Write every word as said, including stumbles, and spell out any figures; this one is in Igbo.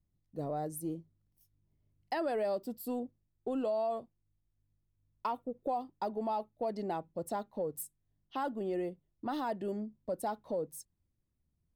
gawazie. Enwere ọtụtụ ụlọ akwụkwọ agụmakwụkwọ dị na Port Harcourt. Ha gụnyere Mahadum Port Harcourt,